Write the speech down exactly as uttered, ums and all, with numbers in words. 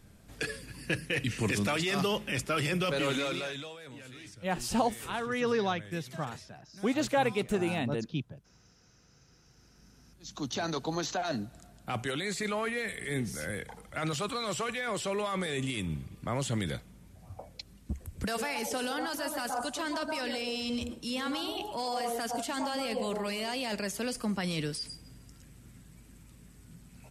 Está oyendo, está oyendo a Yeah, self. I really like this process. We just got to get to the end. Let's keep it. Escuchando, ¿cómo están? A Piolín sí lo oye. ¿A nosotros nos oye o solo a Medellín? Vamos a mirar. Profe, ¿solo nos está escuchando a Piolín y a mí o está escuchando a Diego Rueda y al resto de los compañeros?